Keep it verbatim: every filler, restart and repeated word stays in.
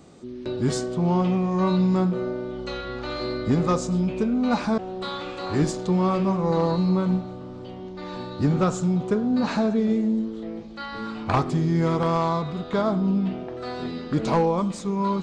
اسطوانة ينضسنت الحرير اسطوانة ينضسنت الحرير عطيرة بركان يتحوم سوش